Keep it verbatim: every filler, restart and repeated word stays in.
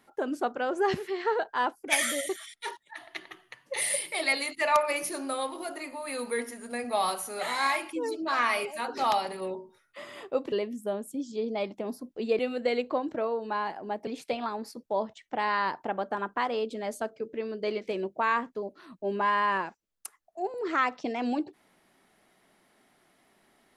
faltando só pra usar a, a furadeira. Ele é literalmente o novo Rodrigo Hilbert do negócio. Ai, que demais, adoro. O televisão esses dias, né? Ele tem um e ele, o primo dele comprou uma, uma. Eles têm lá um suporte pra, pra botar na parede, né? Só que o primo dele tem no quarto uma um rack, né? Muito